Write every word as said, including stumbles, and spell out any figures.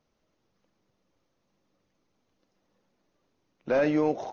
لا يخ